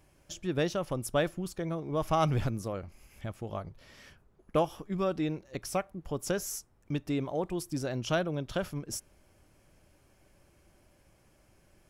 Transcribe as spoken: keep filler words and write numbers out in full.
Beispiel, welcher von zwei Fußgängern überfahren werden soll. Hervorragend. Doch über den exakten Prozess, mit dem Autos diese Entscheidungen treffen, ist